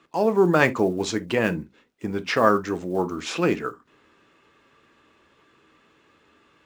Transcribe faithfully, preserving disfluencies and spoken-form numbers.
Oliver Mankell was again in the charge of Warder Slater.